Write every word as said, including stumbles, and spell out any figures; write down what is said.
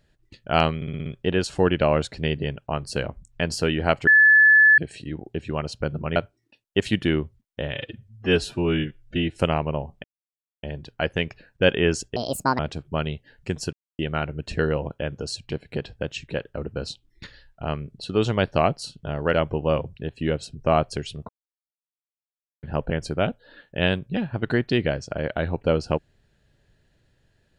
um, it is forty dollars Canadian on sale. And so you have to, if you if you want to spend the money. If you do, uh, this will be phenomenal. And I think that is a small amount of money considering the amount of material and the certificate that you get out of this. Um, so those are my thoughts. Uh, right down below if you have some thoughts or some questions, help answer that. And yeah, have a great day, guys. I, I hope that was helpful.